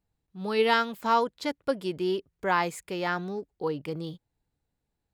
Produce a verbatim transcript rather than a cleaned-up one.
ꯃꯣꯏꯔꯥꯡ ꯐꯥꯎ ꯆꯠꯄꯒꯤꯗꯤ ꯄ꯭ꯔꯥꯏꯁ ꯀꯌꯥꯃꯨꯛ ꯑꯣꯏꯒꯅꯤ?